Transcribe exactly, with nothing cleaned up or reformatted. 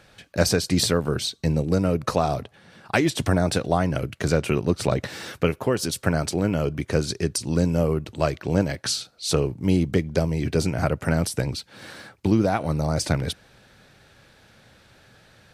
S S D servers in the Linode cloud. I used to pronounce it Linode because that's what it looks like. But of course it's pronounced Linode because it's Linode like Linux. So me, big dummy who doesn't know how to pronounce things, blew that one the last time they